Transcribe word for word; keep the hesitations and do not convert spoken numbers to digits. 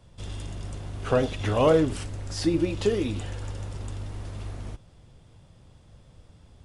Crank drive C V T.